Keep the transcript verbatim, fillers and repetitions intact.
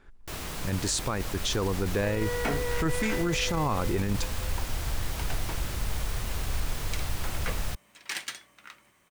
And despite the chill of the day, her feet were shod in int-